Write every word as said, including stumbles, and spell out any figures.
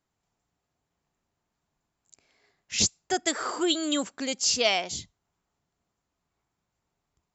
что ты хуйню включаешь